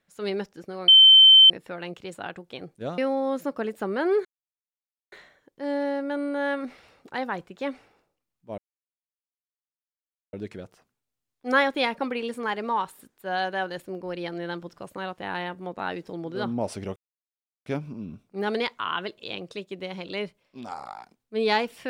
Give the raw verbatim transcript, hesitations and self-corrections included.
som vi møttes noen ganger før den krisen her tok inn. Ja. Vi jo snakket litt sammen, uh, men uh, jeg vet ikke. Hva er det du ikke vet? Nei, at jeg kan bli litt sånn der maset, det er jo det som går igjen i den podcasten her, at jeg på en måte er utålmodig da. Masekråk. Mm. Nei, men jeg er vel egentlig ikke det heller. Nei. Men jeg føler